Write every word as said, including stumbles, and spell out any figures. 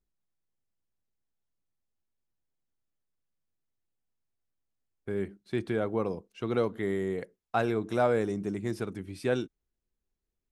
Sí, sí, estoy de acuerdo. Yo creo que algo clave de la inteligencia artificial